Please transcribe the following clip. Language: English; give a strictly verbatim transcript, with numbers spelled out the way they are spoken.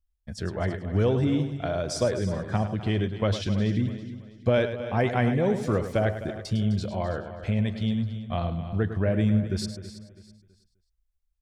Answer, will he? A slightly more complicated question maybe. But I, I know for a fact that teams are panicking, um, regretting this